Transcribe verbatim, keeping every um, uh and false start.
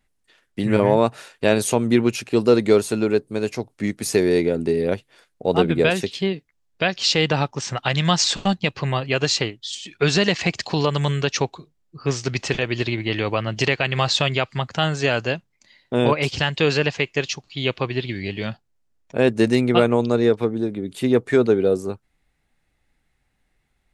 Bilmiyorum Yani ama yani son bir buçuk yılda da görsel üretmede çok büyük bir seviyeye geldi A I. O da bir abi gerçek. belki belki şeyde haklısın. Animasyon yapımı ya da şey s- özel efekt kullanımında çok hızlı bitirebilir gibi geliyor bana. Direkt animasyon yapmaktan ziyade o Evet. eklenti özel efektleri çok iyi yapabilir gibi geliyor. Evet, dediğin gibi Ha, hani onları yapabilir gibi ki yapıyor da biraz da.